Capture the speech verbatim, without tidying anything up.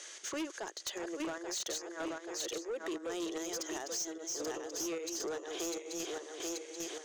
If we've got to turn the grindstone out, it would be mighty nice to have some little gears to lend a hand.